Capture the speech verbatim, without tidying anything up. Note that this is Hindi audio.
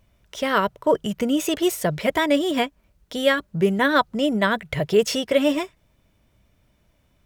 क्या आपको इतनी सी भी सभ्यता नहीं है कि आप बिना अपनी नाक ढके छींक रहे हैं?